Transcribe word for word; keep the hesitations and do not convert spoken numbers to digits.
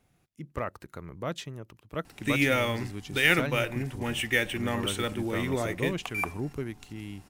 і практиками бачення, тобто практики the, бачення зазвичай the edit button, once you get your numbers set up the way you like it, від групи, в якій